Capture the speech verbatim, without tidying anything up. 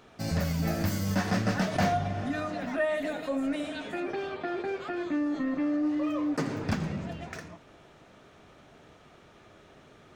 Yung ready for me.